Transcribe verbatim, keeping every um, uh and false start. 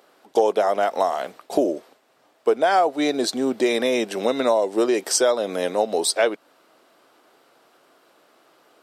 go down that line. Cool. But now we're in this new day and age, and women are really excelling in almost everything.